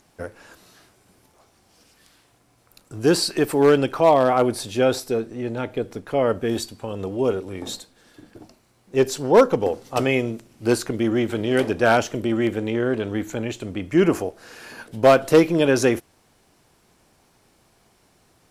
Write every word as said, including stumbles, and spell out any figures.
Okay. This, if it were in the car, I would suggest that you not get the car based upon the wood at least. It's workable. I mean, this can be re-veneered, the dash can be re-veneered and refinished and be beautiful. But taking it as a